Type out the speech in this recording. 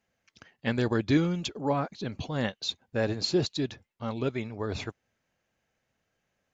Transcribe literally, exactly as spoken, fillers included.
And there were dunes, rocks and plants that insisted on living where survivors lived.